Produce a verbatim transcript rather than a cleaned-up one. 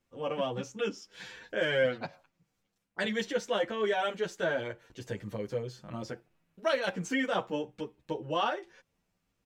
one of our listeners. Um, and he was just like, oh yeah, I'm just uh, just taking photos. And I was like, right, I can see that, but but but why?